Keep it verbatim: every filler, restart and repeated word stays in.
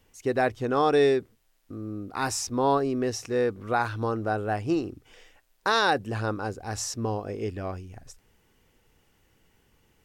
که در کنار اسمایی مثل رحمان و رحیم، عدل هم از اسماء الهی است.